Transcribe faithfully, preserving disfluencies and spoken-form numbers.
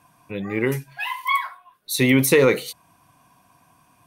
and neuter. So you would say like